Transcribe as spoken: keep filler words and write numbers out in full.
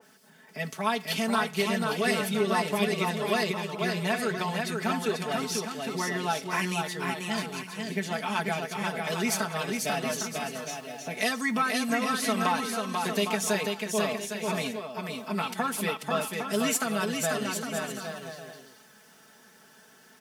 And pride and cannot pride get cannot in the way. If you allow pride to get in the way, you're never going to come to a place where you're like, I need to repent. Because you're like, oh, I got it. At least I'm not as bad as this. Like everybody knows somebody that they can say, well, I mean, I mean, I'm not perfect, but at least I'm not as bad as this.